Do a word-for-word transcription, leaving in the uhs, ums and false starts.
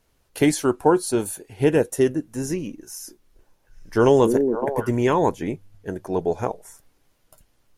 Case reports of hydatid disease. Journal of Ooh. Epidemiology and Global Health.